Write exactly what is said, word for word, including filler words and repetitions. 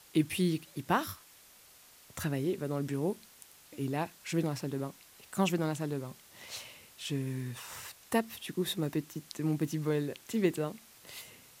Et puis, il part travailler, il va dans le bureau. Et là, je vais dans la salle de bain. Et quand je vais dans la salle de bain, je tape du coup sur ma petite, mon petit bol tibétain.